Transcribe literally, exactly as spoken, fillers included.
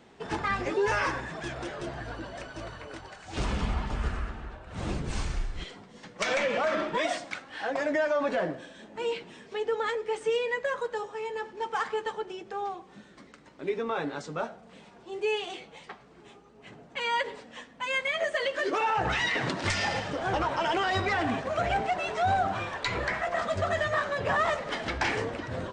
Hey! Hey! Miss! Anong, anong ginagawa mo dyan? Ay, may dumaan kasi. Natakot ako kaya nap napaakyat ako dito. Ano yung dumaan? Aso ba? Hindi. Ayan! Ayan, ayan! Nasa likod ko! Ano? Ano? Ano ayop yan? Umakyat ka dito! Natakot baka nangangagat!